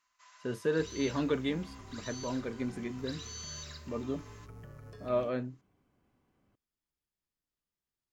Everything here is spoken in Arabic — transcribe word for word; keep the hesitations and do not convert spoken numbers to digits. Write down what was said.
سلسلة ايه؟ هانجر جيمز، بحب هانجر جيمز جدا برضو. اه